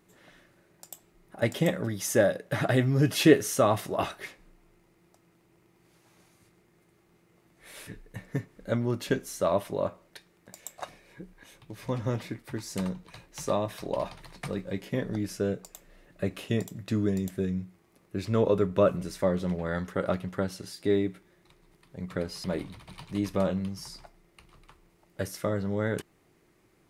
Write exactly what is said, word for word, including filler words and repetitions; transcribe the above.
I can't reset. I'm legit soft locked. I'm legit soft locked. one hundred percent soft locked. Like, I can't reset. I can't do anything. There's no other buttons as far as I'm aware. I'm pre I can press escape. I can press my these buttons. As far as I'm aware,